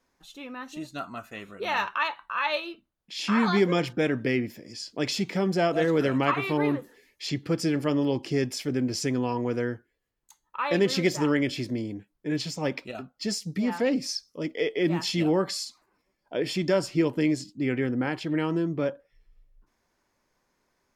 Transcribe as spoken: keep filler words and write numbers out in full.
Do you, Matthew? She's not my favorite. Yeah, no. I, I. She would like be a her. much better babyface. Like she comes out That's there with great. her microphone. With... She puts it in front of the little kids for them to sing along with her. I and then she gets to the ring and she's mean. And it's just like, yeah. just be yeah. a face. Like, and yeah. she yeah. works. Uh, she does heel things, you know, during the match every now and then. But